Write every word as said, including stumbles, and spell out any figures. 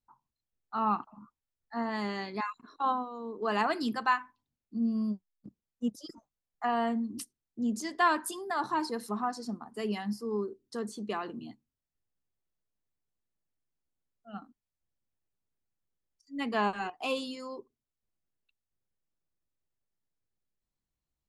哦，呃，然后我来问你一个吧。嗯，你知，嗯、你知道金的化学符号是什么？在元素周期表里面，嗯，是那个 A U。